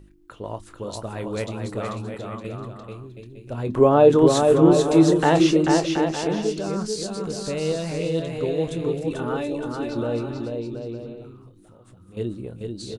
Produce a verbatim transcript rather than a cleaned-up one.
Cloth was thy wedding gown, thy bridal's fruit is ashes, ashes, dust. The fair-haired daughter of the isles is laid, millions.